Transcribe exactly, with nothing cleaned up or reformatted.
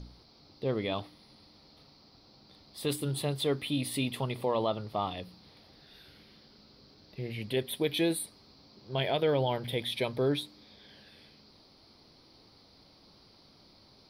There we go. System sensor P C two four one one five. Here's your dip switches. My other alarm takes jumpers.